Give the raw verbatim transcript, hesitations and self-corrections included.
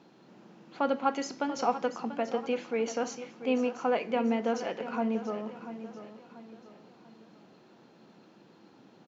For the participants of the competitive races, they may collect their medals at the carnival.